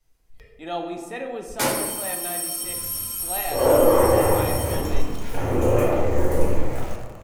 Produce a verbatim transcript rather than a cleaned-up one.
You know, we said it was SummerSlam ninety-six slash